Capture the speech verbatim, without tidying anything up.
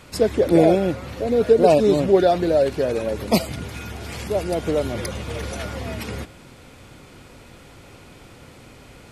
Isso aqui, mm. When you take the skills board and be like, yeah, then I can. Got me up to that number.